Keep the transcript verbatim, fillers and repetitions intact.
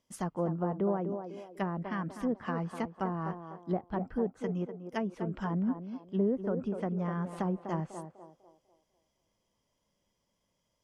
สากลว่าด้วยการห้ามซื้อขายสัตว์ป่าและพันธุ์พืชชนิดใกล้สูญพันธุ์หรือสนธิสัญญาไซตัส